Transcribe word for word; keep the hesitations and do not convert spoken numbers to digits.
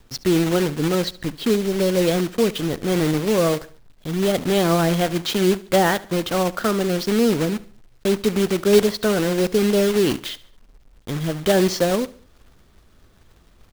as being one of the most peculiarly unfortunate men in the world, and yet now I have achieved that which all commoners in England think to be the greatest honor within their reach, and have done so